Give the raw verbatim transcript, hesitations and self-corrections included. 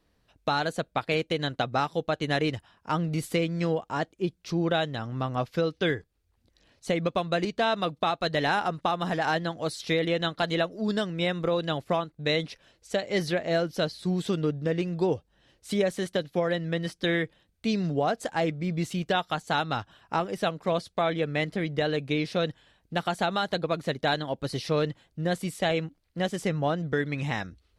Para sa pakete ng tabako pati na rin ang disenyo at itsura ng mga filter. Sa iba pang balita, magpapadala ang pamahalaan ng Australia ng kanilang unang miyembro ng frontbench sa Israel sa susunod na linggo. Si Assistant Foreign Minister Tim Watts ay bibisita kasama ang isang cross-parliamentary delegation na kasama ang tagapagsalita ng oposisyon na si, Sim- na si Simon Birmingham.